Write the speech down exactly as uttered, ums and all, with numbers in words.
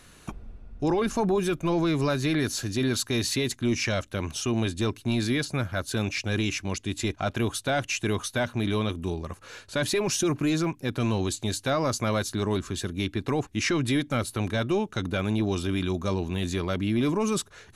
У Рольфа будет новый владелец, дилерская сеть «Ключавто». Сумма сделки неизвестна, оценочно речь может идти о трёхстах-четырёхстах миллионах долларов. Совсем уж сюрпризом эта новость не стала. Основатель Рольфа Сергей Петров еще в две тысячи девятнадцатом году, когда на него завели уголовное дело, объявили в розыск,